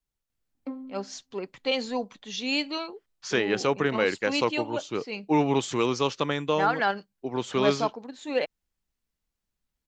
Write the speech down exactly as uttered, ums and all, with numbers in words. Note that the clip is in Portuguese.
É o split. Tens o protegido. Sim, o, esse é o primeiro, que é só com o Bruce Willis. O Bruce Willis eles também dão. Não, não. O Bruce Willis... não é só com o Bruce Willis.